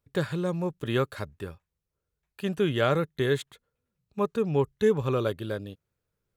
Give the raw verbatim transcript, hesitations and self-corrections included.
ଏଇଟା ହେଲା ମୋ' ପ୍ରିୟ ଖାଦ୍ୟ, କିନ୍ତୁ ୟା'ର ଟେଷ୍ଟ ମତେ ମୋଟେ ଭଲ ଲାଗିଲାନି ।